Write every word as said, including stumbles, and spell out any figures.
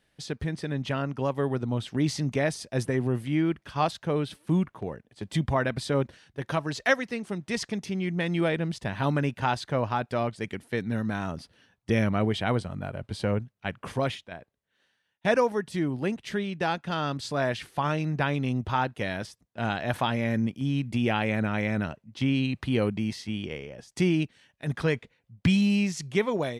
Marissa Pinson and John Glover were the most recent guests as they reviewed Costco's food court. It's a two-part episode that covers everything from discontinued menu items to how many Costco hot dogs they could fit in their mouths. Damn, I wish I was on that episode. I'd crush that. Head over to linktree.com slash fine dining podcast, uh, F I N E D I N I N G P O D C A S T, and click Bees Giveaway.